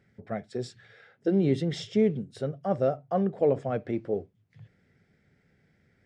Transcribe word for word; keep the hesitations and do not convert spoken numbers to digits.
practice than using students and other unqualified people.